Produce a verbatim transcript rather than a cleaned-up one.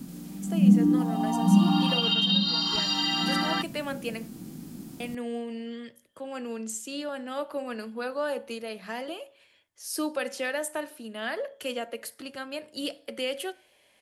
y dices, no, no, no es así, y lo vuelves a replantear. Entonces como que te mantienen en un, como en un sí o no, como en un juego de tira y jale, súper chévere hasta el final, que ya te explican bien, y de hecho